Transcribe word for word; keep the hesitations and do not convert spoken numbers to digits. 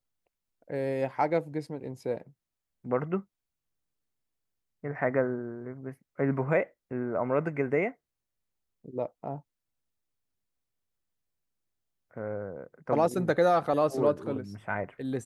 آه، حاجة في جسم الإنسان. برضو. ايه الحاجة اللي في جسم البهاء، الأمراض الجلدية؟ لا. أه... طب خلاص انت قول. كده خلاص الوقت قول قول خلص. مش عارف. اللي